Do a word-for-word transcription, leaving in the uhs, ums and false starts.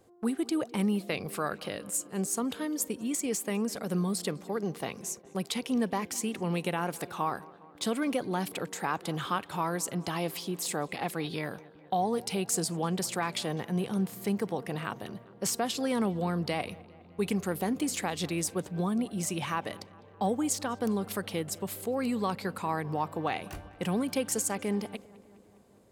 We would do anything for our kids, and sometimes the easiest things are the most important things, like checking the back seat when we get out of the car. Children get left or trapped in hot cars and die of heat stroke every year. All it takes is one distraction and the unthinkable can happen, especially on a warm day. We can prevent these tragedies with one easy habit. Always stop and look for kids before you lock your car and walk away. It only takes a second.